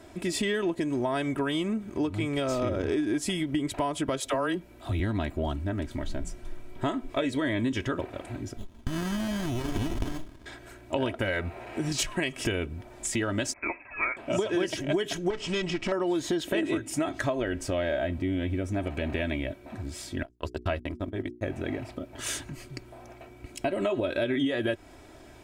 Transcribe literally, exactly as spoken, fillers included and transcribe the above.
He's here, looking lime green. Looking, uh, is he being sponsored by Starry? Oh, you're Mike one. That makes more sense. Huh? Oh, he's wearing a Ninja Turtle coat. He's a... Oh, like the the drink, the Sierra Mist. Which which which Ninja Turtle is his favorite? It, it's not colored, so I, I do. He doesn't have a bandana yet because you're not supposed to tie things on babies' heads, I guess. But I don't know what. I don't, yeah, that